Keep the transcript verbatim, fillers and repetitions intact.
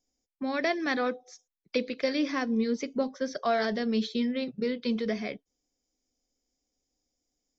Modern marottes typically have music boxes or other machinery built into the head.